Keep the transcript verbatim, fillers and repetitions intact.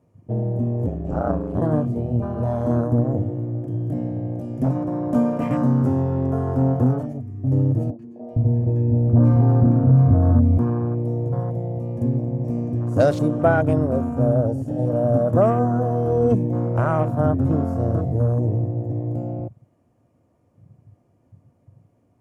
So she bargained with the sailor boy of her piece of gold.